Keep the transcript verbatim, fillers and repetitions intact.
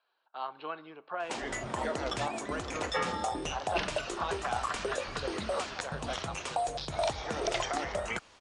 I'm joining you to pray. You're going to adopt a breakthrough. I decided to make a podcast, and so we're talking to her tech company.